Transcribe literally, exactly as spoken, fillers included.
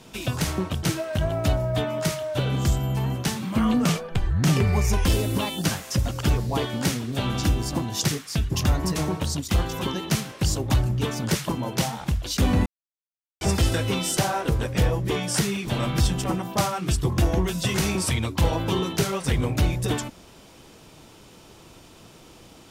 Mount up. It was a clear black night, a clear white moon, and she was on the strips trying to move some skirts for the E, so I could get some from a ride. Chillin'. The east side of the L B C, on a mission trying to find Mister Warren G. Seen a car full of girls, ain't no need to